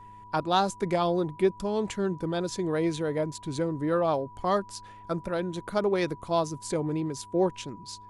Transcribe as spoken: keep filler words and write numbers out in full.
At last the gallant Guthorm turned the menacing razor against his own virile parts and threatened to cut away the cause of so many misfortunes.